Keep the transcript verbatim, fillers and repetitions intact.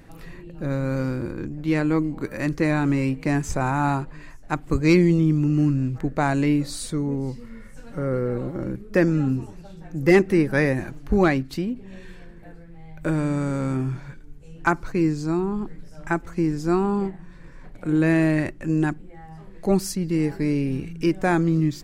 Euh, dialogue interaméricain ça a réuni moun pour parler sur euh, thème d'intérêt pour Haïti. Euh, à présent, à présent, les n'a considéré État minuscule